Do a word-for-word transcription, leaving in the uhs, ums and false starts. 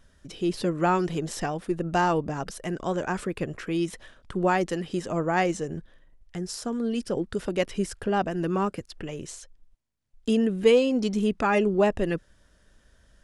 He surrounded himself with the baobabs and other African trees to widen his horizon, and some little to forget his club and the marketplace. In vain did he pile weapons